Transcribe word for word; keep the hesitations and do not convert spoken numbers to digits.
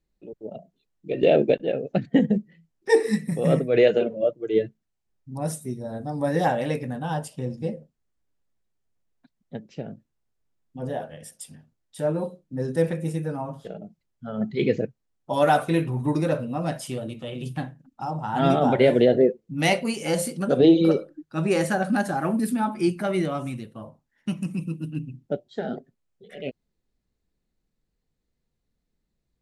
वाह, गजब गजब। बहुत बढ़िया सर, बहुत बढ़िया। मस्त ही था ना, मजे आ गए लेकिन है ना आज खेल के। अच्छा। मजे आ गए सच में। चलो मिलते हैं फिर किसी दिन और। चलो। हाँ ठीक है सर। और आपके लिए ढूंढ ढूंढ के रखूंगा मैं अच्छी वाली पहेलियां। आप हार हाँ नहीं हाँ, पा बढ़िया रहे। बढ़िया से। मैं कोई ऐसी मतलब कभी। क, कभी ऐसा रखना चाह रहा हूँ जिसमें आप एक का भी जवाब नहीं दे पाओ। अच्छा।